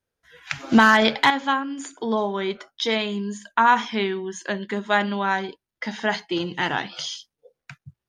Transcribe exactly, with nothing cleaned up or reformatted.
Mae Evans, Lloyd, James a Hughes yn gyfenwau cyffredin eraill.